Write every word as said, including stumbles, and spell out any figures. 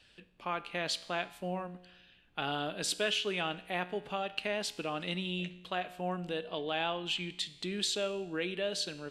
podcast platform, uh, especially on Apple Podcasts, but on any platform that allows you to do so, rate us and